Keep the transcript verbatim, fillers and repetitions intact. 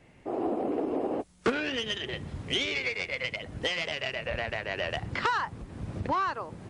Cut! Waddle!